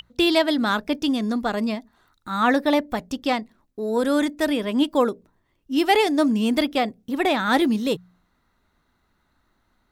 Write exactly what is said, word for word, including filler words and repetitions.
Multi level marketing എന്നും പറഞ്ഞ് ആളുകളെ പറ്റിക്കാൻ ഓരോരുത്തർ ഇറങ്ങിക്കോളും. ഇവരെയൊന്നും നിയന്ത്രിക്കാൻ ഇവിടെ ആരുമില്ലേ?